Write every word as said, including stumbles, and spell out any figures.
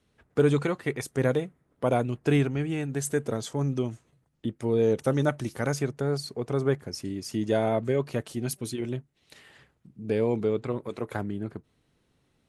Pero yo creo que esperaré para nutrirme bien de este trasfondo y poder también aplicar a ciertas otras becas. Y si ya veo que aquí no es posible, veo, veo otro, otro camino que...